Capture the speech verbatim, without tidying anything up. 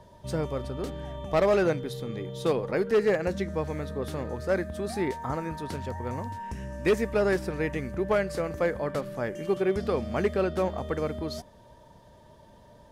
ఉత్సాహపరచదు, పర్వాలేదు అనిపిస్తుంది. So Raviteja energetic performance కోసం ఒకసారి చూసి ఆనందించవచ్చని చెప్పగలను. దేశీ ప్లాజా ఇస్తున్న rating two point seven five out of five. ఇంకొక రివ్యూతో మళ్ళీ కలుద్దాం. అప్పటి వరకు